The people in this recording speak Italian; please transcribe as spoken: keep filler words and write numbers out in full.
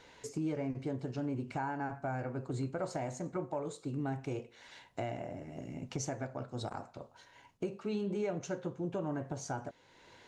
investire in piantagioni di canapa, robe così, però sai, è sempre un po' lo stigma che, eh, che serve a qualcos'altro. E quindi a un certo punto non è passata.